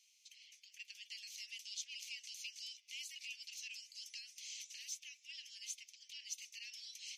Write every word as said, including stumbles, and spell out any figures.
concretamente en la C M dos mil ciento cinco, desde el kilómetro cero en Cuenca hasta Gualamo. En este punto, en este tramo,